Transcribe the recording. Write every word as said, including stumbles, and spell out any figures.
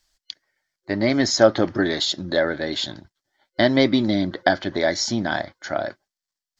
The name is Celto-British in derivation, and may be named after the Iceni tribe.